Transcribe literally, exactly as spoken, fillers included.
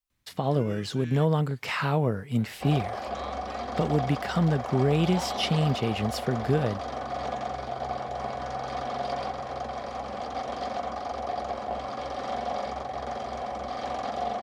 Followers would no longer cower in fear, but would become the greatest change agents for good.